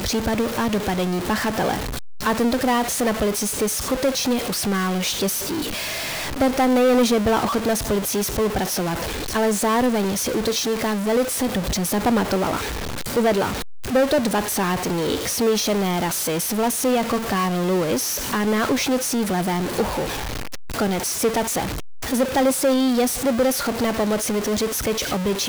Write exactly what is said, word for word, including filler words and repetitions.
případu a dopadení pachatele. A tentokrát se na policisty skutečně usmálo štěstí. Berta nejenže byla ochotna s policií spolupracovat, ale zároveň si útočníka velice dobře zapamatovala. Uvedla: byl to dvacátník smíšené rasy s vlasy jako Carl Lewis a náušnicí v levém uchu. Konec citace. Zeptali se jí, jestli bude schopná pomoci vytvořit sketch obličeje